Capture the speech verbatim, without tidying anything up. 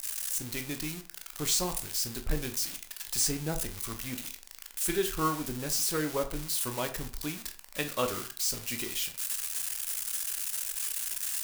Some dignity, her softness and dependency, to say nothing of her beauty, fitted her with the necessary weapons for my complete and utter subjugation.